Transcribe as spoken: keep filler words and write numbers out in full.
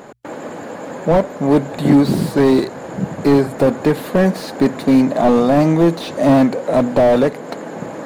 What would you say is the difference between a language and a dialect?